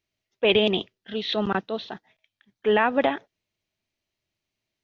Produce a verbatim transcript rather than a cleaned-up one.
Perenne, rizomatosa, glabra,